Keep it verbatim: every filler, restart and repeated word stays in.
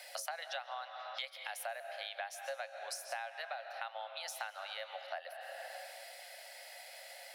سر جهان یک اثر پیوسته و گسترده بر تمامی صنایع مختلف